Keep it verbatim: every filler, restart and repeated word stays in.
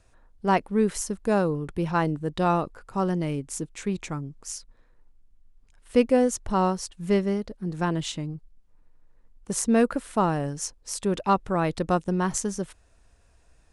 like roofs of gold behind the dark colonnades of tree trunks. Figures passed, vivid and vanishing. The smoke of fires stood upright above the masses of